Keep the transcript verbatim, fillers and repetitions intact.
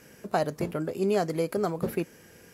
പരത്തിയിട്ടുണ്ട്. ഇനി അതിലേക്ക് നമുക്ക് ഫിറ്റ്